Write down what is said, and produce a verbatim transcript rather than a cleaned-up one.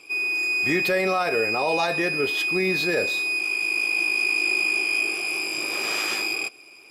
butane lighter, and all I did was squeeze this.